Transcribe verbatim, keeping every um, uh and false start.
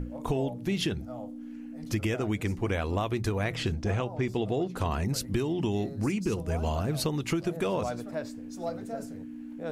called Vision. Together we can put our love into action to help people of all kinds build or rebuild their lives on the truth of God.